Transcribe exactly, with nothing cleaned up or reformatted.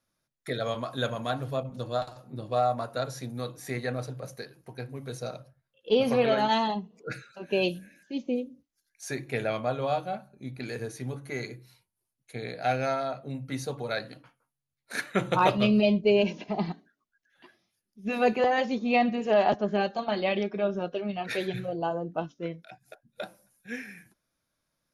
que la mamá, la mamá nos va, nos va, nos va a matar si, no, si ella no hace el pastel, porque es muy pesada. Es Mejor que lo haga. verdad. Ok, sí, sí. Sí, que la mamá lo haga y que les decimos que, que haga un piso por año. Ay, no inventes. Se va a quedar así gigante, se va- hasta se va a tamalear, yo creo, se va a terminar cayendo de lado el pastel.